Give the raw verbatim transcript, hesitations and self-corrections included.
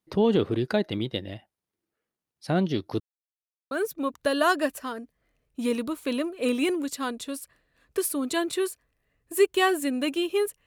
当時を振り返ってみてね。さんじゅうきゅうمنٛز مبتلا گژھان ییٚلہ بہٕ فلم ایلین وٕچھان چھُس تہٕ سونچان چھُس ز کیٛاہ زندگی ہنٛز